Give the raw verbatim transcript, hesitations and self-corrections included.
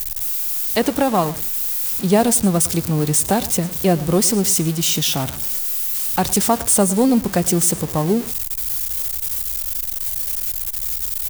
Это провал! Яростно воскликнула Рестарти и отбросила всевидящий шар. Артефакт со звоном покатился по полу,